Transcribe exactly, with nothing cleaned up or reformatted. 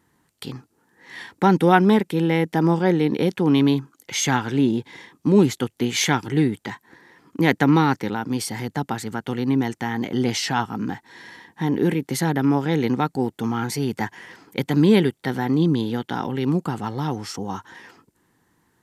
Pantuaan merkille, että Morellin etunimi, Charlie, muistutti Charlytä, ja että maatila, missä he tapasivat, oli nimeltään Le Charme. Hän yritti saada Morellin vakuuttumaan siitä, että miellyttävä nimi, jota oli mukava lausua,